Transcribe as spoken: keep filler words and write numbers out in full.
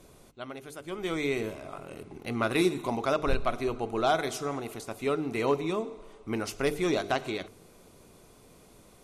La manifestación de hoy en Madrid, convocada por el Partido Popular, es una manifestación de odio, menosprecio y ataque.